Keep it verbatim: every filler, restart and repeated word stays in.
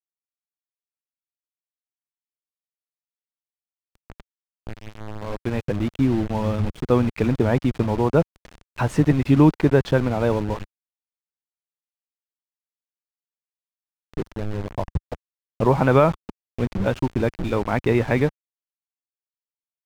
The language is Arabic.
ربنا يخليكي، ومبسوطه قوي اني اتكلمت معاكي في الموضوع ده، حسيت ان في لود كده اتشال من عليا والله. اروح انا بقى، وانت بقى شوفي الاكل لو معاكي اي حاجه